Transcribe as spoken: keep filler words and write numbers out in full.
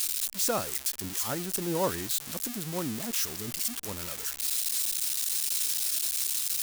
Besides, in the eyes of the Maoris, nothing is more natural than to eat one another.